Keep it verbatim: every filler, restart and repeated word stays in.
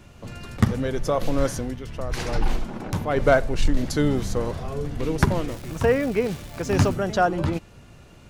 They made it tough on us, and we just tried to like fight back with shooting twos. So, but it was fun though. Masaya yung game kasi sobrang challenging.